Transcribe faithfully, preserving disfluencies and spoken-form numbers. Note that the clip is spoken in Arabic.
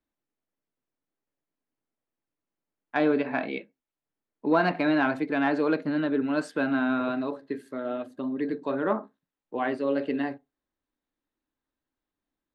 أيوه دي حقيقة. وأنا كمان على فكرة أنا عايز أقول لك إن أنا بالمناسبة أنا أنا أختي في في تمريض القاهرة، وعايز أقول لك إنها